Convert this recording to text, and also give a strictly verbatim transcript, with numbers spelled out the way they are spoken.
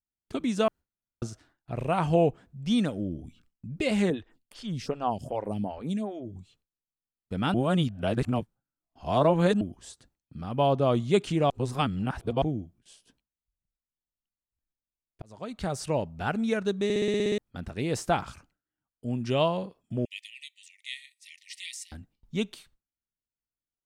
تو بیزار از ره و دین اوی، بهل کیش و ناخرمایین اوی. به من بوانی رد کناب ها رو هدوست، مبادا یکی را بزغم نهده با پوست. پس آقای کسری برمیگرده به منطقه استخر. اونجا موبدان بزرگ زرتشتی هستن. یک